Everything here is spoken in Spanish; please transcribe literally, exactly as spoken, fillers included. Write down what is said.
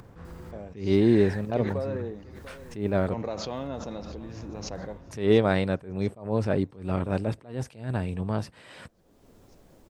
Sí, es una hermosura. Sí, la verdad. Con razón, hasta en las pelis la sacan. Sí, imagínate, es muy famosa y pues la verdad las playas quedan ahí nomás.